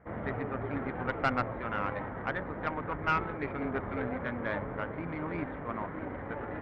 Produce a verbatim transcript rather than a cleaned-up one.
le situazioni di povertà nazionale. Adesso stiamo tornando invece a un'inversione di tendenza, diminuiscono